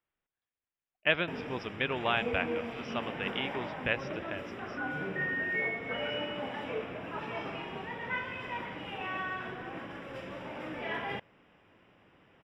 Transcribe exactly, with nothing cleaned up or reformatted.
Evans was a middle linebacker for some of the Eagles' best defenses.